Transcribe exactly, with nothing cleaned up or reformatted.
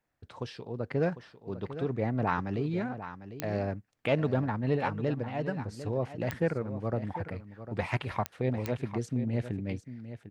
بتخش اوضه كده والدكتور بيعمل عمليه، آه كانه بيعمل عمليه للعمليه البني ادم، بس هو في الاخر مجرد محاكاه، وبيحاكي حرفيا وظائف الجسم مية في المية.